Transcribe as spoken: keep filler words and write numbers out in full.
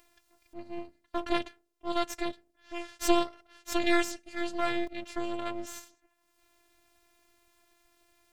Mm-hmm. Oh, good. Well, that's good. So, so here's here's my intro, and I was